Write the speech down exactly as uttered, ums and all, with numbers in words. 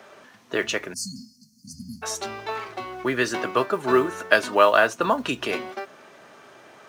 Their chicken is the best. We visit the Book of Ruth as well as the Monkey King.